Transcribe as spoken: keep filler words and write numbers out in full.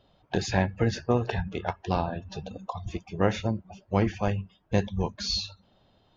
The same principle can be applied to the configuration of Wi-Fi networks.